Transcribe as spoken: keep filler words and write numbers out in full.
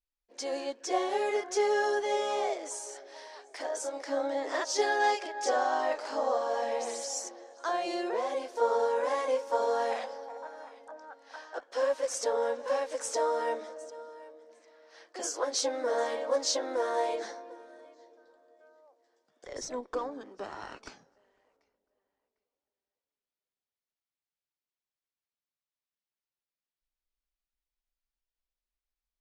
Do you dare to do this? Cause I'm coming at you like a dark horse. Are you ready for, ready for a perfect storm, perfect storm? Cause once you're mine, once you're mine, there's no going back.